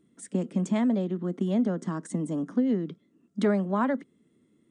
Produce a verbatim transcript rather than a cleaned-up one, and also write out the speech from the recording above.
get contaminated with the endotoxins include during water